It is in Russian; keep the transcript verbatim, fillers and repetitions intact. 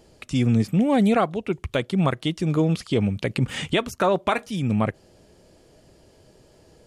активность. Ну, они работают по таким маркетинговым схемам, таким, я бы сказал, партийным маркетингом.